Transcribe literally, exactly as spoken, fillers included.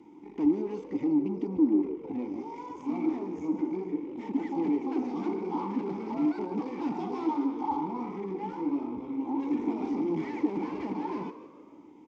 Pañuelos que han been to move.